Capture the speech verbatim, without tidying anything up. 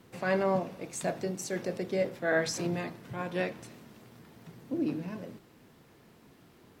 Final acceptance certificate for our C MAC project. Oh, you have it.